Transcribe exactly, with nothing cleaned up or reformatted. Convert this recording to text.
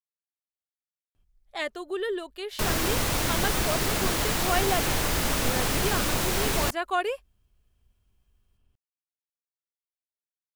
এতগুলো লোকের সামনে আমার কথা বলতে ভয় লাগে। ওরা যদি আমাকে নিয়ে মজা করে?